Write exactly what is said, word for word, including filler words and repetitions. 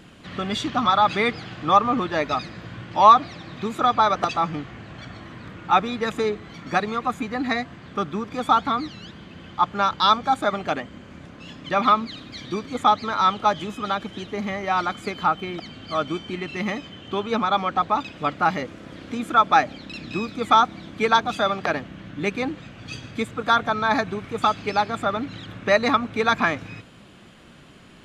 तो निश्चित हमारा वेट नॉर्मल हो जाएगा। और दूसरा उपाय बताता हूँ, अभी जैसे गर्मियों का सीज़न है तो दूध के साथ हम अपना आम का सेवन करें। जब हम दूध के साथ में आम का जूस बना के पीते हैं या अलग से खा के दूध पी लेते हैं तो भी हमारा मोटापा बढ़ता है। तीसरा उपाय, दूध के साथ केला का सेवन करें। लेकिन किस प्रकार करना है दूध के साथ केला का सेवन? पहले हम केला खाएं,